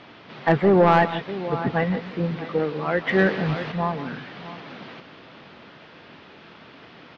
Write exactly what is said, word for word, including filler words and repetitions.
As they watched, the planet seemed to grow larger and smaller.